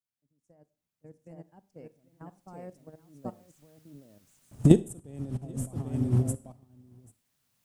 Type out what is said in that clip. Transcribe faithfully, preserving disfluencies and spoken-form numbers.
And he says there's been an uptick in house fires where he lives. This abandoned home behind me was behind